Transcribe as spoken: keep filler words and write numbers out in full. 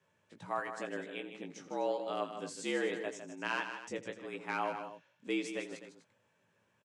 targets that are in control of the series. That's not typically how these things